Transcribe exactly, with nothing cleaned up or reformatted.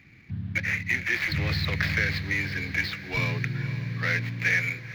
If this is what success means in this world, right, then